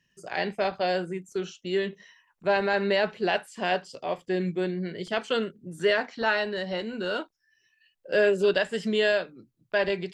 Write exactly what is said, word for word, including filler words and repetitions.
Es ist einfacher, sie zu spielen, weil man mehr Platz hat auf den Bünden. Ich habe schon sehr kleine Hände, äh, so dass ich mir bei der